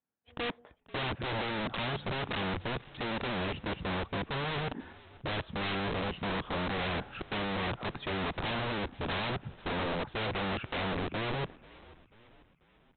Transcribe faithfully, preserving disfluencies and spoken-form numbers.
Ja, für den Ausdruck am sechzehnten möchte ich noch informieren, dass man sich noch an der Spendeaktion beteiligen darf, soll auch sehr gerne Spenden geben.